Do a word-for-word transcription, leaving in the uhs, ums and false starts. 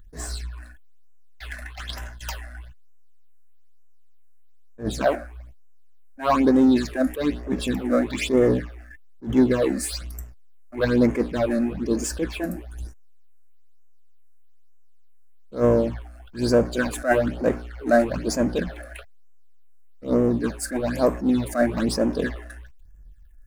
is out. Now I'm going to use a template which I'm going to share with you guys. I'm going to link it down in the description. So this is a transparent like line at the center. So that's going to help me find my center.